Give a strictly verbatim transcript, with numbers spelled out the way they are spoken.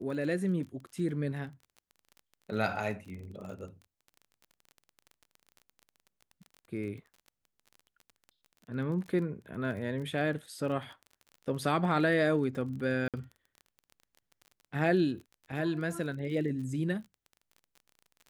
ولا لازم يبقوا كتير منها؟ لا عادي لوحدها. اوكي. انا ممكن انا يعني مش عارف الصراحة. طب صعبها عليا قوي. طب آه، هل هل مثلا هي للزينة؟